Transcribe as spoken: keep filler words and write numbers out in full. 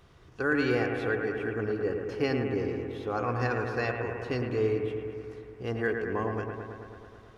thirty amp circuit, you're going to need a ten gauge. So I don't have a sample of ten gauge in here at the moment.